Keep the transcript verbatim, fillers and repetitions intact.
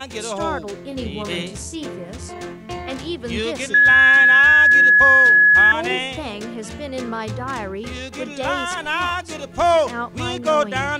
startle any woman to see this, and even you this line, I get a pole, honey. Whole thing has been in my diary for days past, without my knowing it.